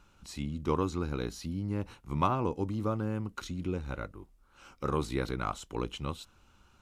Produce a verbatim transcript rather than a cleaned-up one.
do rozlehlé síně v málo obývaném křídle hradu. Rozjařená společnost